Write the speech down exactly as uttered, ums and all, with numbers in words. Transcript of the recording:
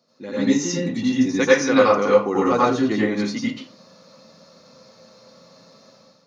La médecine utilise des accélérateurs pour le radiodiagnostic.